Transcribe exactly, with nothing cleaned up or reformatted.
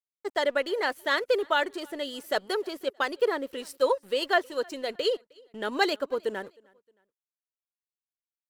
తరబడి నా శాంతిని పాడు చేసిన ఈ శబ్దం చేసే పనికిరాని ఫ్రిజ్తో వేగాల్సి వచ్చిందంటే నమ్మలేకపోతున్నాను!